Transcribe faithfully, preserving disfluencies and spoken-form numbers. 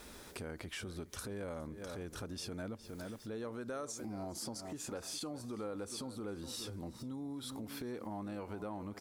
quelque chose de très, euh, très traditionnel. L'Ayurveda, en sanskrit, c'est la science de la, la science de la vie. Donc nous, ce qu'on fait en Ayurveda, en